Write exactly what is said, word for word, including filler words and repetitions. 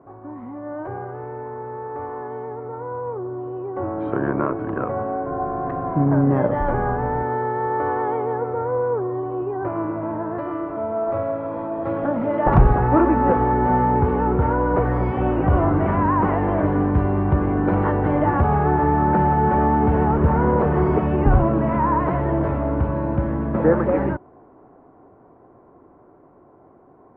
So you're not together? No. What do we do? Damn it.